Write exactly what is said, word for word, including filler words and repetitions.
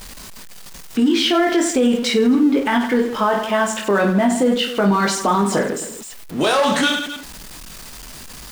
Be sure to stay tuned after the podcast for a message from our sponsors. Well, good.